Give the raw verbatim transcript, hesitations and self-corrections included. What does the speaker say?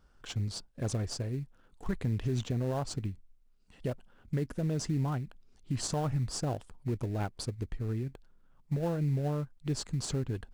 actions, as I say, quickened his generosity. Yet, make them as he might, he saw himself, with the lapse of the period, more and more disconcerted